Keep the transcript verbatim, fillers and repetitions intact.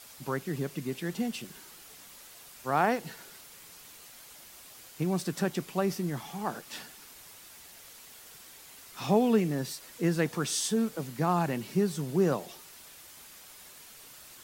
break your hip to get your attention. Right? He wants to touch a place in your heart. Holiness is a pursuit of God and His will.